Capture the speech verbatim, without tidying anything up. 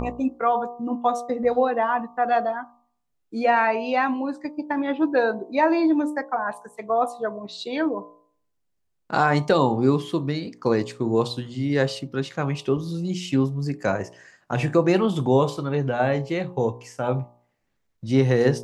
amanhã tem prova, não posso perder o horário, tarará. E aí é a música que está me ajudando. E além de música clássica, você gosta de algum estilo? Ah, então, eu sou bem eclético, eu gosto de, acho que praticamente todos os estilos musicais. Acho que o que eu menos gosto, na verdade, é rock, sabe? De resto,